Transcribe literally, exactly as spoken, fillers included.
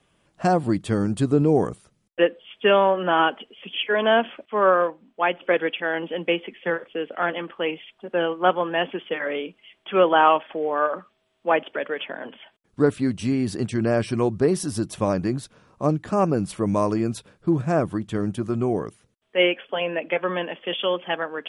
have returned to the north. It's still not secure enough for widespread returns, and basic services aren't in place to the level necessary to allow for widespread returns. Refugees International bases its findings on comments from Malians who have returned to the north. They explain that government officials haven't